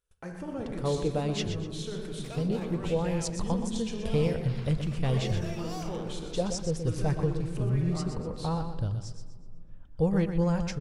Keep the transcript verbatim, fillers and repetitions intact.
Cultivation, then it requires constant care and education, just as the faculty for music or art does, or it will atrophy.